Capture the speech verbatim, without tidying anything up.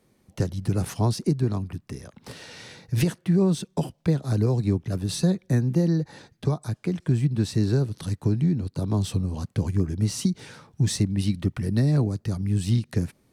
l'Italie, de la France et de l'Angleterre. Virtuose hors pair à l'orgue et au clavecin, Handel doit à quelques-unes de ses œuvres très connues, notamment son oratorio Le Messie, ou ses musiques de plein air, Water Music,